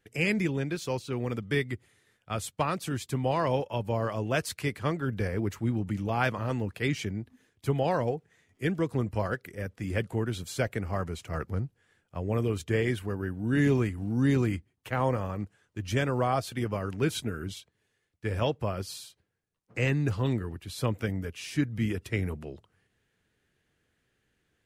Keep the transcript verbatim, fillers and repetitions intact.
Andy Lindis, also one of the big uh, sponsors tomorrow of our uh, Let's Kick Hunger Day, which we will be live on location tomorrow in Brooklyn Park at the headquarters of Second Harvest Heartland. Uh, one of those days where we really, really count on the generosity of our listeners to help us end hunger, which is something that should be attainable.